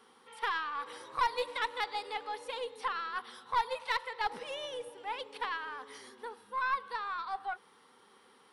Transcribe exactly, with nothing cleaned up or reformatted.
Holy Tata, the negotiator. Holy Tata, the peacemaker. The Father of our